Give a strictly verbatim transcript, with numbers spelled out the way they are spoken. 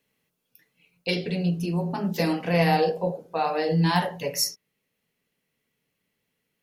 El primitivo panteón real ocupaba el nártex.